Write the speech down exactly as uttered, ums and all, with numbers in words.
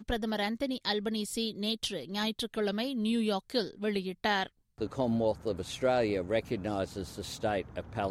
பிரதமர் Anthony Albanese நேற்று ஞாயிற்றுக்கிழமை நியூயார்க்கில் வெளியிட்டார். The Commonwealth of Australia recognises the state of Palestine.